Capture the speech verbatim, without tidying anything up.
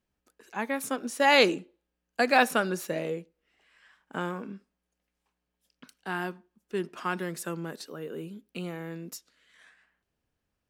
I got something to say. I got something to say. Um, I've been pondering so much lately, and